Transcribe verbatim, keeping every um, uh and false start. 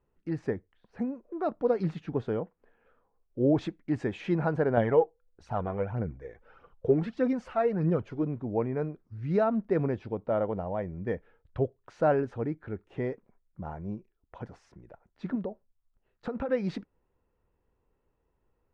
세, 생각보다 일찍 죽었어요. 오십일 세, 오십일 살의 나이로 사망을 하는데, 공식적인 사인은요, 죽은 그 원인은 위암 때문에 죽었다라고 나와 있는데 독살설이 그렇게 많이 퍼졌습니다. 지금도 천팔백이십